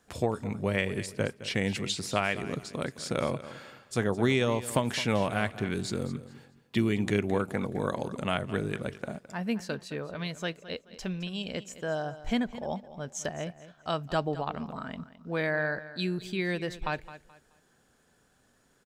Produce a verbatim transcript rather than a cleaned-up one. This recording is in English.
important ways that change what society looks like. So it's like a real functional activism doing good work in the world, and I really like that. I think so too. I mean, it's like, it, to me, it's the pinnacle, let's say, of double bottom line, where you hear this podcast